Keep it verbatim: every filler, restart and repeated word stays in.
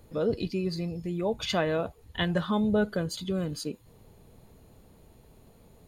Well, it is in the Yorkshire and the Humber constituency.